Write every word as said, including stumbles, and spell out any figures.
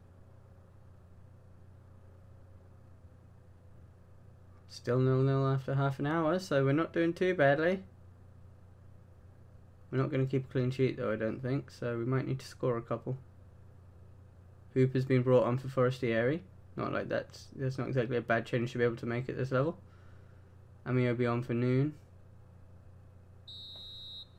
Still nil nil after half an hour, so we're not doing too badly. We're not going to keep a clean sheet though, I don't think, so we might need to score a couple. Hooper's been brought on for Forestieri. Not like that's, that's not exactly a bad change to be able to make at this level. Amiobi on for Noon.